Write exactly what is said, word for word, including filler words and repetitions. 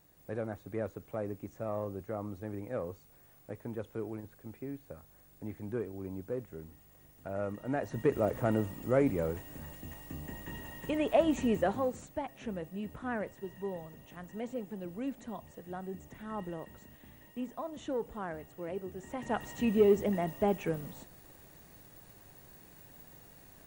They don't have to be able to play the guitar, the drums and everything else. They can just put it all into the computer, and you can do it all in your bedroom. Um, and that's a bit like kind of radio. In the eighties, a whole spectrum of new pirates was born, transmitting from the rooftops of London's tower blocks. These onshore pirates were able to set up studios in their bedrooms.